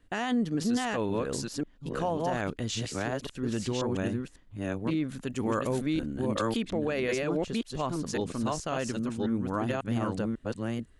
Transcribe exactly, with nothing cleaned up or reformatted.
And Missus Colville, he called out as she passed through the doorway. Yeah, leave the door open and keep away as much as possible from the side of the room where I have held up but laid.